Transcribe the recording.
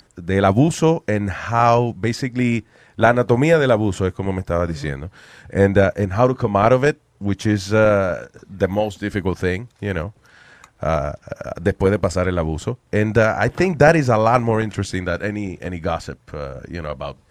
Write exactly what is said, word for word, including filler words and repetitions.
del abuso and how basically la anatomía del abuso es como me estaba diciendo, and uh, and how to come out of it, which is uh, the most difficult thing, you know, uh, después de pasar el abuso. And uh, I think that is a lot more interesting than any any gossip, uh, you know, about